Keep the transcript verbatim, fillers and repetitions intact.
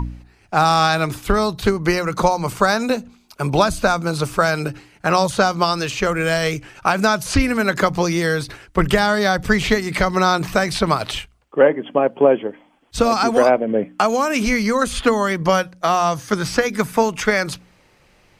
Uh, and I'm thrilled to be able to call him a friend. I'm blessed to have him as a friend and also have him on this show today. I've not seen him in a couple of years, but Gary, I appreciate you coming on. Thanks so much. Greg, it's my pleasure. So Thank I you for wa- having me. I want to hear your story, but uh, for the sake of full trans-